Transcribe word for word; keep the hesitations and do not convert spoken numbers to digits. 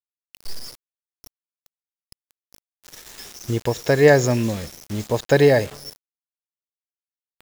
Не повторяй за мной, не повторяй!